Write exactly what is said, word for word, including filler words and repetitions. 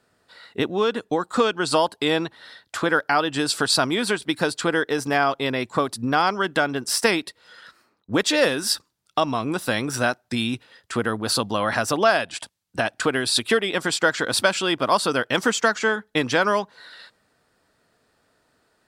It would or could result in Twitter outages for some users because Twitter is now in a, quote, non-redundant state, which is among the things that the Twitter whistleblower has alleged. That Twitter's security infrastructure especially, but also their infrastructure in general,